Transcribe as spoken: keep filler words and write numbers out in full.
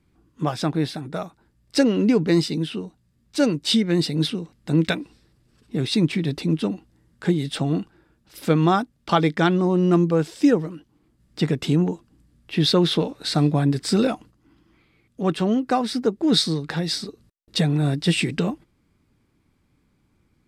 马上会想到正六边形数、正七边形数等等。有兴趣的听众可以从 Fermat Polygonal Number Theorem 这个题目去搜索相关的资料。我从高斯的故事开始讲了这许多。